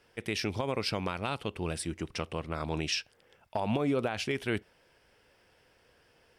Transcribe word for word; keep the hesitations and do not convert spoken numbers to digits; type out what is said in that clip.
Beszélgetésünk hamarosan már látható lesz YouTube csatornámon is. A mai adás létrejött